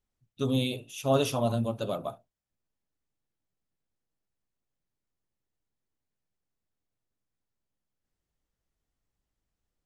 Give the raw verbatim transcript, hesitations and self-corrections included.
তুমি সহজে সমাধান করতে পারবা।